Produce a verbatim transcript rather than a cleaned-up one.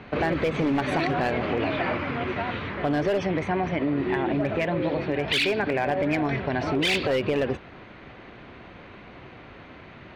importante es el masaje cardiovascular. Cuando nosotros empezamos a investigar un poco sobre este tema, que la verdad teníamos desconocimiento de qué es lo que